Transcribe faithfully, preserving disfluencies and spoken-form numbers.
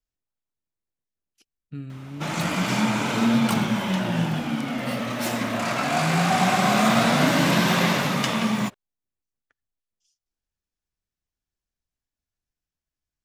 อืมโอ้โห